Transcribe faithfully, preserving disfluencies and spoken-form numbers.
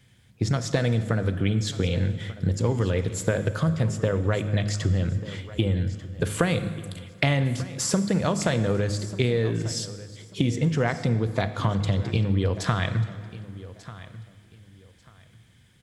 He's not standing in front of a green screen and it's overlaid. It's the, the content's there right next to him in the frame. And something else I noticed is he's interacting with that content in real time.